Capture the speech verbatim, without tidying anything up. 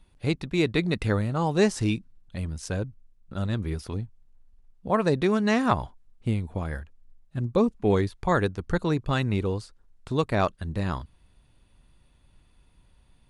"Hate to be a dignitary in all this heat," Amos said, unenviously. "What are they doing now?" he inquired, and both boys parted the prickly pine needles to look out and down.